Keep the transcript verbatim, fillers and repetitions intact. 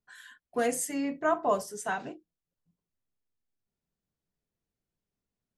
com esse propósito, sabe?